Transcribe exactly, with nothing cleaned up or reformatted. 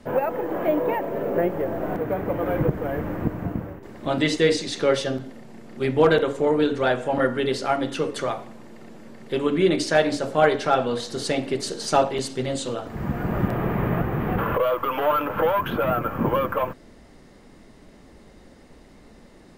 Welcome to Saint Kitts. Thank you. On this day's excursion, we boarded a four-wheel drive former British Army troop truck. It would be an exciting safari travels to Saint Kitts' southeast peninsula. Well, good morning, folks, and welcome.